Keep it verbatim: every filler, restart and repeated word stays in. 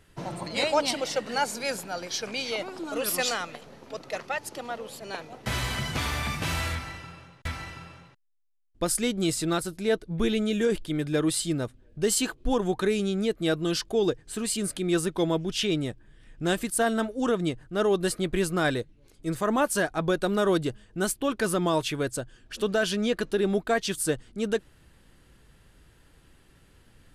Ми хочемо, щоб нас визнали, що ми є русинами, подкарпатськими русинами. Последние семнадцать лет были нелегкими для русинов. До сих пор в Украине нет ни одной школы с русинским языком обучения. На официальном уровне народность не признали. Информация об этом народе настолько замалчивается, что даже некоторые мукачевцы не до...